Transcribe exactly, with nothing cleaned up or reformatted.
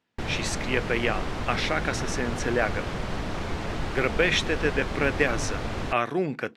și scrie pe ea, așa ca să se înțeleagă: grăbește-te de prădează, aruncă-te